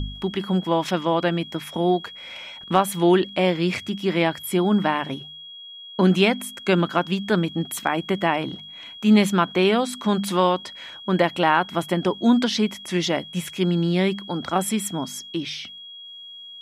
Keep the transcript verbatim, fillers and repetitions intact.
Publikum geworfen worden mit der Frage, was wohl eine richtige Reaktion wäre. Und jetzt gehen wir gerade weiter mit dem zweiten Teil. Ines Matthäus kommt zu Wort und erklärt, was denn der Unterschied zwischen Diskriminierung und Rassismus ist.